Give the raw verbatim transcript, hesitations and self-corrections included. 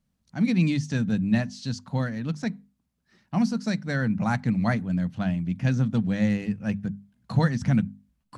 I'm getting used to the Nets just court. It looks like, almost looks like they're in black and white when they're playing because of the way like the court is kind of